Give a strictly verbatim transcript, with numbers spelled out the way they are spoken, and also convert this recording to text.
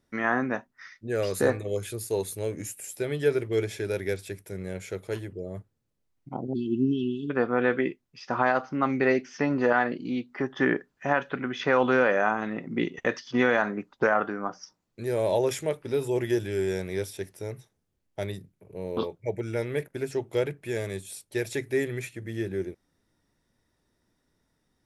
yani de. Ya sen İşte de başın sağ olsun abi. Üst üste mi gelir böyle şeyler gerçekten ya? Şaka gibi ha. vallahi bilmiyorum de böyle bir işte hayatından biri eksilince yani iyi kötü her türlü bir şey oluyor ya. Yani bir etkiliyor yani lig duyar duymaz. Ya alışmak bile zor geliyor yani gerçekten. Hani o, kabullenmek bile çok garip yani. Hiç gerçek değilmiş gibi geliyor.